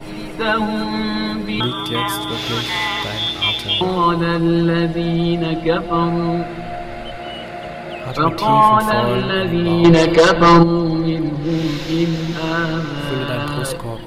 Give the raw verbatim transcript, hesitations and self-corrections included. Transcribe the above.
Liegt jetzt wirklich dein Atem. Atme tief und voll im Bauch. Fülle deinen Brustkorb